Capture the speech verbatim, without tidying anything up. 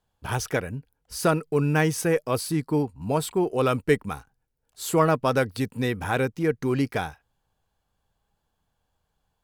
भास्करन सन् उन्नाइस सय अस्सीको मस्को ओलम्पिकमा स्वर्ण पदक जित्ने भारतीय टोलीका